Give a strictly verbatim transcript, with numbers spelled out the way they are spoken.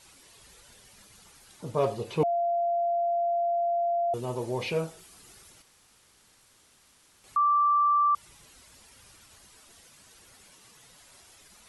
Above the tool, another washer.